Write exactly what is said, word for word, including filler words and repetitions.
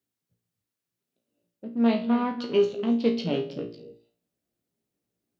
But my heart is agitated.